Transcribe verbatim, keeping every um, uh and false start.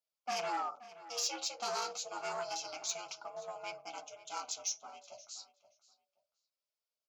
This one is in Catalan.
Però i si els ciutadans no veuen les eleccions com un moment per a jutjar els seus polítics?